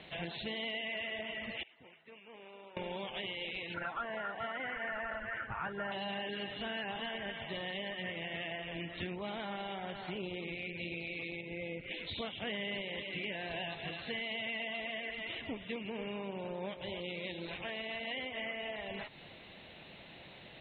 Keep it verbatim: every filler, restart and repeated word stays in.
حسين ودموع العين على الخدين تواسيني صحيت يا حسين ودموع العين